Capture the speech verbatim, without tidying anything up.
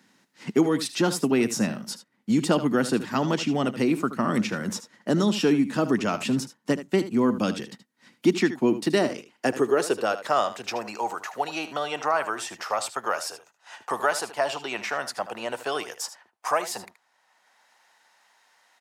It works just the way it sounds. You tell Progressive how much you want to pay for car insurance, and they'll show you coverage options that fit your budget. Get your quote today at Progressive dot com to join the over twenty-eight million drivers who trust Progressive. Progressive Casualty Insurance Company and Affiliates. Price and